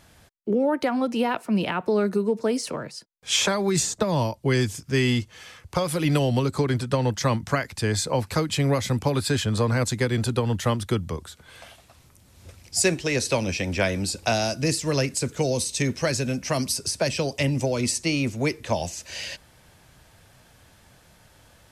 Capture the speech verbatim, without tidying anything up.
or download the app from the Apple or Google Play stores. Shall we start with the perfectly normal, according to Donald Trump, practice of coaching Russian politicians on how to get into Donald Trump's good books? Simply astonishing, James. Uh, this relates, of course, to President Trump's special envoy, Steve Witkoff.